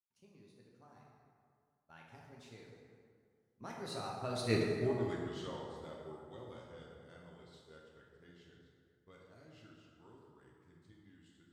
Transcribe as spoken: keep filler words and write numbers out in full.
Continues to decline. By Catherine Shu. Microsoft posted quarterly results that were well ahead of analysts' expectations, but Azure's growth rate continues to